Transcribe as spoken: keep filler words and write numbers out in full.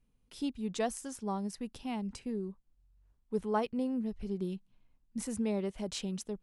keep you just as long as we can, too." With lightning rapidity, Missus Meredith had changed their